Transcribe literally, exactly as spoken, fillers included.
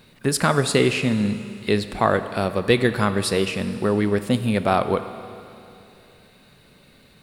This conversation is part of a bigger conversation where we were thinking about what